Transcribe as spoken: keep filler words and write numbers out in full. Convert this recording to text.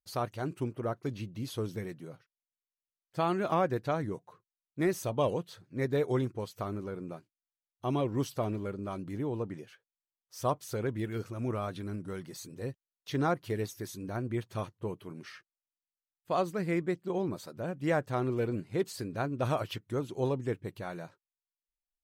Sarken tumturaklı ciddi sözler ediyor. Tanrı adeta yok. Ne Sabaot ne de Olimpos tanrılarından. Ama Rus tanrılarından biri olabilir. Sapsarı bir ıhlamur ağacının gölgesinde, çınar kerestesinden bir tahtta oturmuş. Fazla heybetli olmasa da diğer tanrıların hepsinden daha açık göz olabilir pekala.